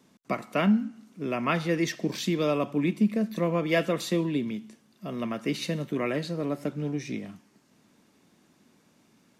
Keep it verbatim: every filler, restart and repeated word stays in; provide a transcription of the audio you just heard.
Per tant, la màgia discursiva de la política troba aviat el seu límit, en la mateixa naturalesa de la tecnologia.